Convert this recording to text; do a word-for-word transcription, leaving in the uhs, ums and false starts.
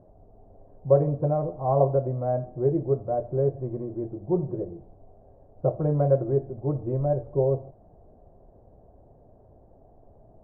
But in general, all of the demand very good bachelor's degree with good grades, supplemented with good GMAT scores